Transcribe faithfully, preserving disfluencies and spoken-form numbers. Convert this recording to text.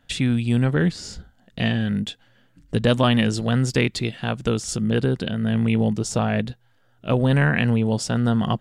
Shoe Universe, and the deadline is Wednesday to have those submitted, and then we will decide a winner and we will send them up